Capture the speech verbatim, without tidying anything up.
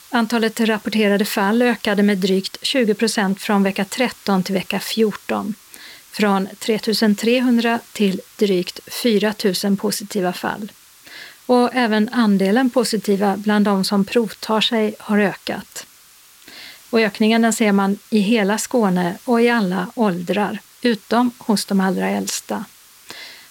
Antalet rapporterade fall ökade med drygt tjugo procent från vecka tretton till vecka fjorton. Från tre tusen trehundra till drygt fyra tusen positiva fall. Och även andelen positiva bland de som provtar sig har ökat. Och ökningen ser man i hela Skåne och i alla åldrar, utom hos de allra äldsta.